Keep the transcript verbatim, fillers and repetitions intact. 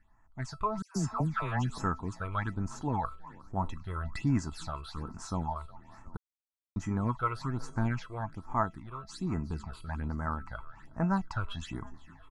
I suppose in health-aligned circles they might have been slower, wanted guarantees of some sort, and so on. But you know, I've got a sort of Spanish warmth of heart that you don't see in businessmen in America, and that touches you.